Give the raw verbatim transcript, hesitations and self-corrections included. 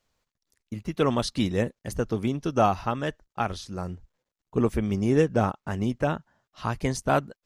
Il titolo maschile è stato vinto da Ahmet Arslan, quello femminile da Anita Haakenstad